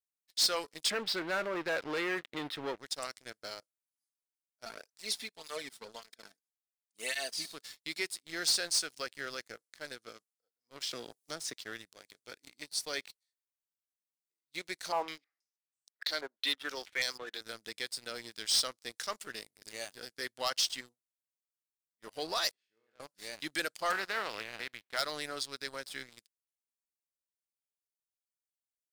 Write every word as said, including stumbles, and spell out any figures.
So in terms of not only that, layered into what we're talking about, uh, these people know you for a long time. Yes. People, you get your sense of like you're like a kind of a emotional, not security blanket, but it's like you become kind of digital family to them. They get to know you. There's something comforting. Yeah. Like they've watched you your whole life. You know? Yeah. You've been a part of their life. Yeah. Maybe God only knows what they went through.